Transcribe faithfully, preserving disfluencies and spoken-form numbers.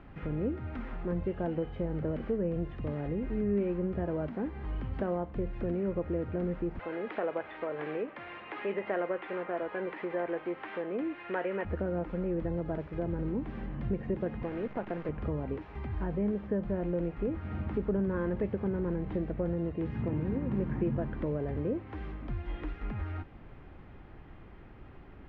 కొని మంచి కలర్ వచ్చేంత వరకు వేయించుకోవాలి. ఇవి వేగిన తర్వాత స్టవ్ ఆఫ్ చేసుకొని ఒక ప్లేట్లోనే తీసుకొని చల్లబరుచుకోవాలండి. ఇది చల్లబరుచుకున్న తర్వాత మిక్సీ జార్లో తీసుకొని మరీ మెత్తగా కాకుండా ఈ విధంగా బరకగా మనము మిక్సీ పట్టుకొని పక్కన పెట్టుకోవాలి. అదే మిక్సర్ జార్లోనికి ఇప్పుడు నానబెట్టుకున్న మనం చింతపండుని తీసుకొని మిక్సీ పట్టుకోవాలండి.